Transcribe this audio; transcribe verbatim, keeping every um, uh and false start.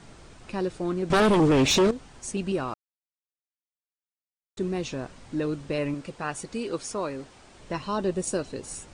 California Bearing Ratio, C B R. To measure load-bearing capacity of soil, the harder the surface,